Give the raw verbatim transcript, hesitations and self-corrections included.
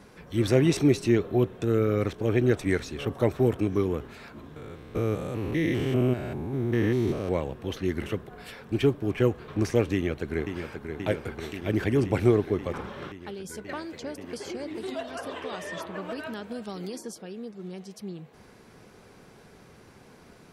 И в зависимости от э, расположения отверстий, чтобы комфортно было э, после игры, чтобы ну, человек получал наслаждение от игры, а, а не ходил с больной рукой потом. Олеся Пан часто посещает такие мастер-классы, чтобы быть на одной волне со своими двумя детьми.